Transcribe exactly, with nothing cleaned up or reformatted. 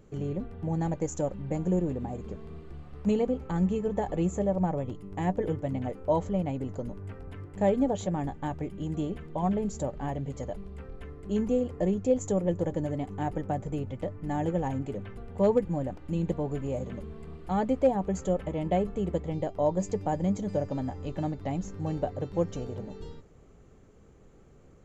ദില്ലിയിലും മൂന്നാമത്തെ സ്റ്റോർ ബംഗളൂരുവിലുമായിരിക്കും. നിലവിൽ അംഗീകൃത റീസെല്ലർമാർ വഴി ആപ്പിൾ ഉൽപ്പന്നങ്ങൾ ഓഫ്ലൈനായി വിൽക്കുന്നു. കഴിഞ്ഞ വർഷമാണ് ആപ്പിൾ ഇന്ത്യയിൽ ഓൺലൈൻ സ്റ്റോർ ആരംഭിച്ചത്. ഇന്ത്യയിൽ റീറ്റെയിൽ സ്റ്റോറുകൾ തുറക്കുന്നതിന് ആപ്പിൾ പദ്ധതിയിട്ടിട്ട് നാളുകളായെങ്കിലും കോവിഡ് മൂലം നീണ്ടുപോകുകയായിരുന്നു. ആദ്യത്തെ ആപ്പിൾ സ്റ്റോർ രണ്ടായിരത്തി ഇരുപത്തിരണ്ട് ഓഗസ്റ്റ് പതിനഞ്ചിന് തുറക്കുമെന്ന് ഇക്കണോമിക് ടൈംസ് മുൻപ് റിപ്പോർട്ട് ചെയ്തിരുന്നു.